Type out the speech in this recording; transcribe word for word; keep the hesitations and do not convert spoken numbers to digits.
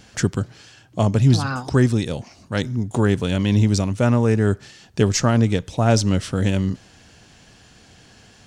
trooper. Uh, but he was wow. gravely ill, right? Gravely. I mean, he was on a ventilator. They were trying to get plasma for him.